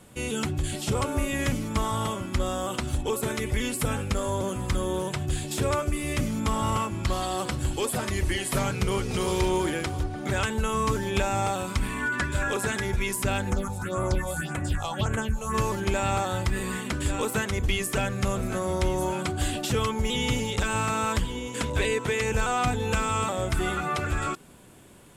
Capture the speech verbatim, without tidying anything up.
Show me mama, osani bisa no no. Show me mama, osani bisa no no. Yeah, me I know love, osani bisa no no. I wanna know love, osani bisa no no. Show me ah, baby la love.